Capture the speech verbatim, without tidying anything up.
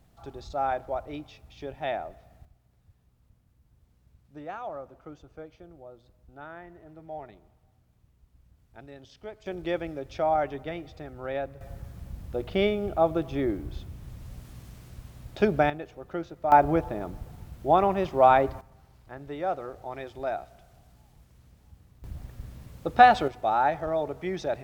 to decide what each should have. The hour of the crucifixion was nine in the morning, and the inscription giving the charge against him read, "The King of the Jews." Two bandits were crucified with him, one on his right and the other on his left. The passers-by hurled abuse at him.